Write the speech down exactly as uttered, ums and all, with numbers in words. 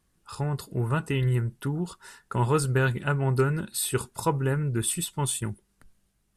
Rentre au vingt-et-unième tour quand Rosberg abandonne sur problème de suspension.